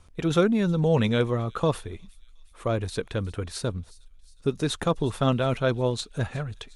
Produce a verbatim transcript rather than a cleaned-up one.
It was only in the morning over our coffee, Friday, September twenty-seventh, that this couple found out I was a heretic.